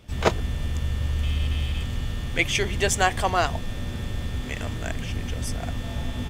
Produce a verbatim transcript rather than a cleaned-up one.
Make sure he does not come out. I mean, I'm actually just that.